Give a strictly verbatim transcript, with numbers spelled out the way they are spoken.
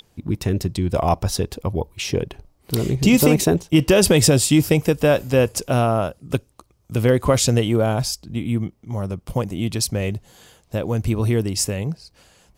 we tend to do the opposite of what we should. Does that make, do you does think, that make sense? It does make sense. Do you think that that, that uh, the the very question that you asked, you, you more the point that you just made, that when people hear these things,